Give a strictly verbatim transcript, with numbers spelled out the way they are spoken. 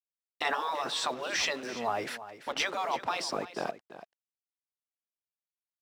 and all the solutions in life, would you go to a place like that?